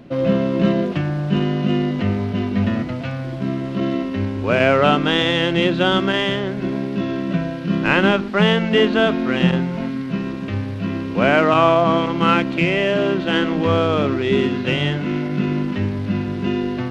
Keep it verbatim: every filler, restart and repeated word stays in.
Where a man is a man and a friend is a friend, where all my cares and worries end.